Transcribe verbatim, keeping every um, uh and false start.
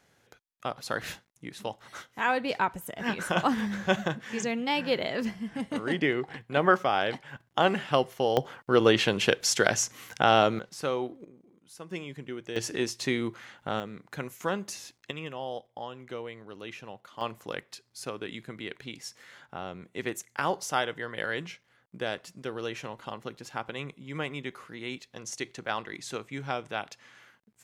Uh, sorry, useful. That would be opposite of useful. These are negative. Redo. Number five, unhelpful relationship stress. Um, so something you can do with this is to um, confront any and all ongoing relational conflict so that you can be at peace. Um, if it's outside of your marriage that the relational conflict is happening, you might need to create and stick to boundaries. So if you have that